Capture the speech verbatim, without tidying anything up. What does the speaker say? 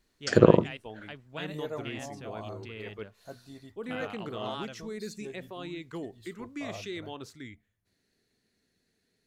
Yeah, Però I, I, I went I'm not the racing so guy, I did. But what do you reckon, uh, Gunnar? Which way does the F I A go? It would be a shame, honestly.